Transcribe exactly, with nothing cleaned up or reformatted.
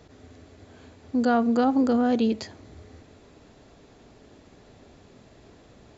гав гав говорит